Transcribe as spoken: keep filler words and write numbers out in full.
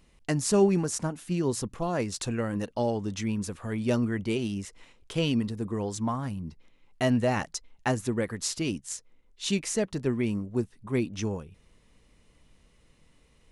And so we must not feel surprised to learn that all the dreams of her younger days came into the girl's mind, and that, as the record states, she accepted the ring with great joy.